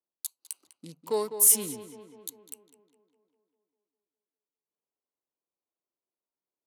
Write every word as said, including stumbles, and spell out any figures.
iko tii